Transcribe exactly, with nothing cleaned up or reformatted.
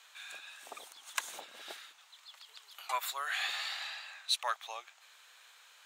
muffler, spark plug.